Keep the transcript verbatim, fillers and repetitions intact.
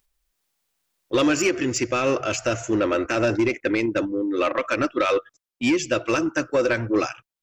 La masia principal està fonamentada directament damunt la roca natural i és de planta quadrangular.